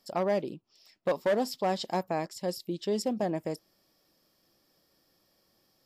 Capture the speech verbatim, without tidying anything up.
already, but Photo Splash F X has features and benefits